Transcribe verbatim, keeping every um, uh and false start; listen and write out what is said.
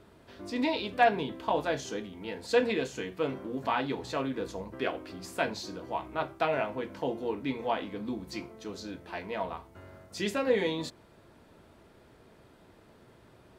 今天一旦你泡在水里面，身体的水分无法有效率的从表皮散失的话，那当然会透过另外一个路径，就是排尿啦。其三的原因是。